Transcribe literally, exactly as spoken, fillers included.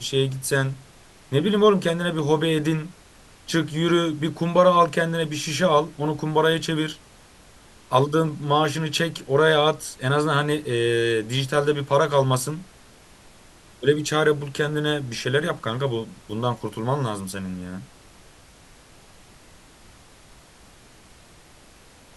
şeye gitsen. Ne bileyim oğlum, kendine bir hobi edin. Çık yürü, bir kumbara al, kendine bir şişe al. Onu kumbaraya çevir. Aldığın maaşını çek, oraya at. En azından hani e, dijitalde bir para kalmasın. Böyle bir çare bul kendine, bir şeyler yap kanka. Bu bundan kurtulman lazım senin ya.